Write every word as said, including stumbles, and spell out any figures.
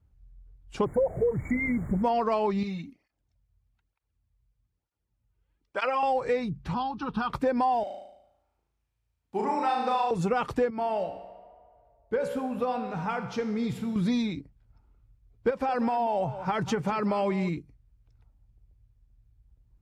چو تو خورشید ما رایی، درآ ای تاج و تخت ما، برون انداز رخت ما، بسوزان هرچه میسوزی، بفرما هرچه فرمایی.